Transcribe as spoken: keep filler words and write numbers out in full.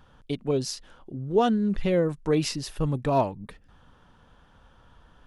It was one pair of braces for Magog.